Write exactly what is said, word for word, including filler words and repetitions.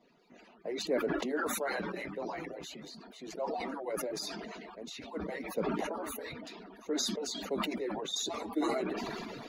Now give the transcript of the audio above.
I used to have a dear friend named Elena. She's, she's no longer with us, and she would make the perfect Christmas cookie. They were so good.